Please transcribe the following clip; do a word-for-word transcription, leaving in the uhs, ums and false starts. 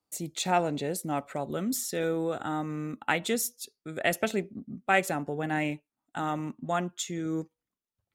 see challenges, not problems. So um, I just, especially by example, when I um, want to